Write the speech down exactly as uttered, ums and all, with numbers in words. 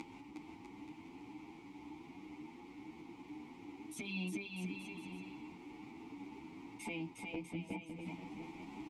Sí, sí, sí, sí, sí, sí, sí, sí, sí.